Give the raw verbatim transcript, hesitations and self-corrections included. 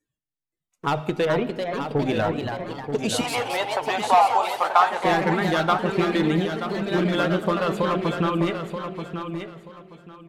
आपकी तैयारी होगी लाल। तो इसीलिए मैथ सब्जेक्ट को आपको इस प्रकार से तैयार करना, ज्यादा प्रश्नावली नहीं, कुल मिलाकर सोलह सोलह प्रश्नावली है।